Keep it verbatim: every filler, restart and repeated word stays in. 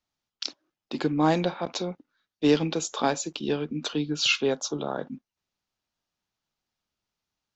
Die Gemeinde hatte während des Dreißigjährigen Krieges schwer zu leiden.